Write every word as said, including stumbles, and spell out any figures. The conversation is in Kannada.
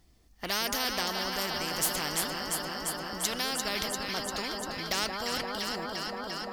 ರಾಧಾ ದಾಮೋದರ್ ದೇವಸ್ಥಾನ, ಜುನಾಗಢ್ ಮತ್ತು ಡಾಕೋರ್ ಇವು